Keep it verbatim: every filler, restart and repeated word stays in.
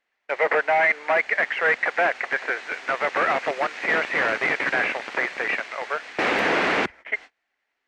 November nine, Mike X-Ray Quebec. This is November Alpha one Sierra Sierra, the International Space Station. Over.